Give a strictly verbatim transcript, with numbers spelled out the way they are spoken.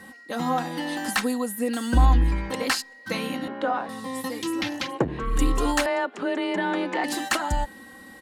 the heart. Cause we was in the moment, but that shit stay in the dark. Sex life. Beat the way I put it on, you got your vibe.